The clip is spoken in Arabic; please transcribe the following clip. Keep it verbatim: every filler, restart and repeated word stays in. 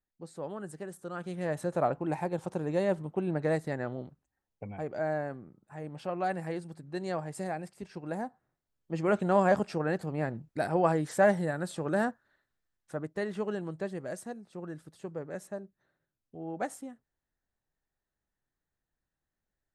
بص، هو عموما الذكاء الاصطناعي كده كده هيسيطر على كل حاجه الفتره اللي جايه في كل المجالات يعني عموما. تمام. هيبقى هي ما شاء الله يعني هيظبط الدنيا وهيسهل على ناس كتير شغلها. مش بقولك ان هو هياخد شغلانتهم يعني، لا هو هيسهل على الناس شغلها. فبالتالي شغل المونتاج هيبقى اسهل، شغل الفوتوشوب هيبقى اسهل، وبس يعني.